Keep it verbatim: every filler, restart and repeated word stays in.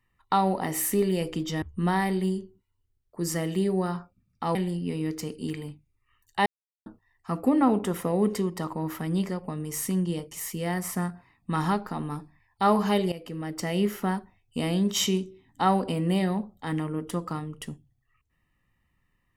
au asili ya kijamii, mali, kuzaliwa au hali yoyote ile. Hakuna utofauti utakaofanyika kwa misingi ya kisiasa, mahakama au hali ya kimataifa ya nchi au eneo analotoka mtu.